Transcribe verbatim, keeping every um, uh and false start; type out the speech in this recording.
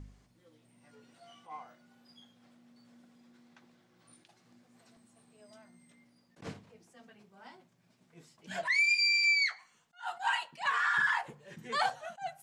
really heavy fart. Someone set the alarm. If somebody what? If